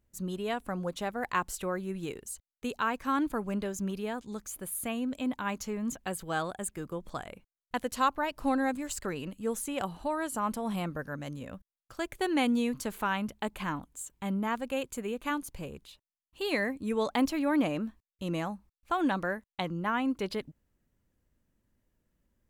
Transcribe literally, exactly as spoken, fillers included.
Media from whichever app store you use. The icon for Windows Media looks the same in iTunes as well as Google Play. At the top right corner of your screen, you'll see a horizontal hamburger menu. Click the menu to find Accounts and navigate to the Accounts page. Here, you will enter your name, email, phone number, and nine-digit